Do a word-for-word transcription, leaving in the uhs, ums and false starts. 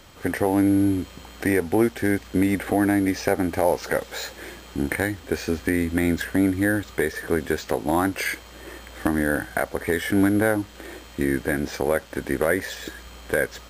controlling via Bluetooth Meade four ninety-seven telescopes. Okay, this is the main screen here. It's basically just a launch from your application window. You then select the device that's